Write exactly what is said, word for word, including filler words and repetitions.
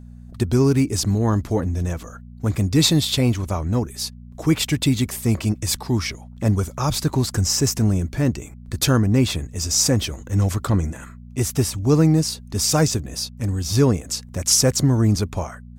Stability is more important than ever. When conditions change without notice, quick strategic thinking is crucial. And with obstacles consistently impending, determination is essential in overcoming them. It's this willingness, decisiveness, and resilience that sets Marines apart.